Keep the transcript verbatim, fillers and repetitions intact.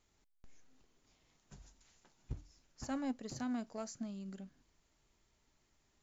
самые пресамые классные игры